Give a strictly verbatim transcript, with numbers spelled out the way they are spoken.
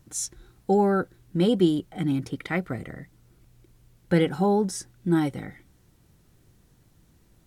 or maybe an antique typewriter. But it holds neither.